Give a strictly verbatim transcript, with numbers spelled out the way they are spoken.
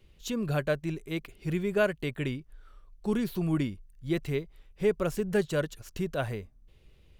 पश्चिम घाटातील एक हिरवीगार टेकडी कुरीसुमुडी येथे हे प्रसिद्ध चर्च स्थित आहे.